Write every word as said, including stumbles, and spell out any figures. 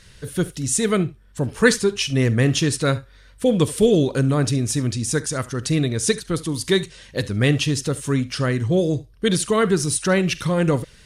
fifty-seven, from Prestwich near Manchester, formed the Fall in nineteen seventy-six after attending a Sex Pistols gig at the Manchester Free Trade Hall. We're described as a strange kind of